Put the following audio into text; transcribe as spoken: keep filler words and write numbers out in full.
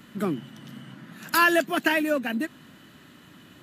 gang. Allez, portail, les gang.